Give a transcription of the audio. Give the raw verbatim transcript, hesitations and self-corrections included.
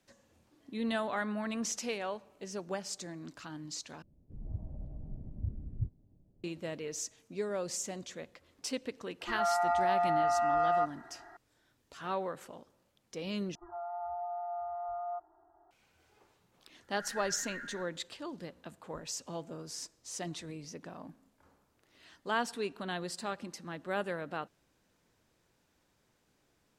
You know our morning's tale is a Western construct that is Eurocentric, typically casts the dragon as malevolent, powerful, dangerous. That's why Saint George killed it, of course, all those centuries ago. Last week when I was talking to my brother about